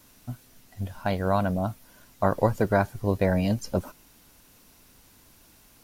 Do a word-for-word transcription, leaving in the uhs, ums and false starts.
and Hieronyma are orthographical variants of